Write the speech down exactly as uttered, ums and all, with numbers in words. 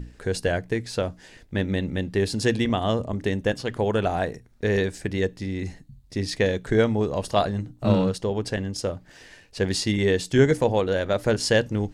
kører stærkt, ikke? Så, men, men, men det er sådan set lige meget, om det er en dansk rekord eller ej, øh, fordi at de, de skal køre mod Australien og mm. Storbritannien, så, så jeg vil sige, styrkeforholdet er i hvert fald sat nu.